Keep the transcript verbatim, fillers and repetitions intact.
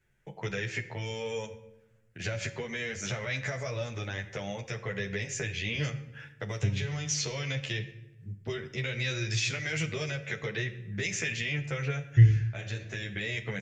O cu daí ficou. Já ficou meio. Já vai encavalando, né? Então ontem eu acordei bem cedinho. Acabou até que tive uma insônia que, por ironia do destino, me ajudou, né? Porque eu acordei bem cedinho, então já Sim. adiantei bem, comecei